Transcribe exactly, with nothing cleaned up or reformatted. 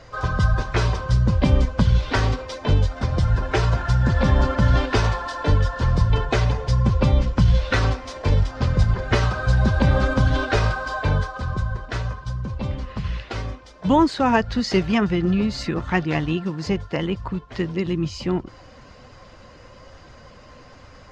Bonsoir à tous et bienvenue sur Radio Aligre. Vous êtes à l'écoute de l'émission